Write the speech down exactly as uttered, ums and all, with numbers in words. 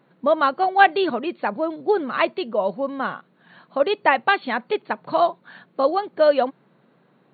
无嘛讲我你互你十分，阮嘛爱得五分嘛。互你台北城得十箍，无阮高雄